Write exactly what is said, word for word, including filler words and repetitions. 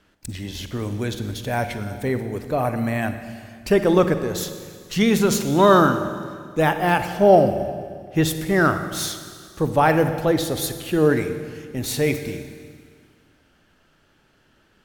Jesus grew in wisdom and stature and in favor with God and man. Take a look at this. Jesus learned that at home, his parents provided a place of security and safety.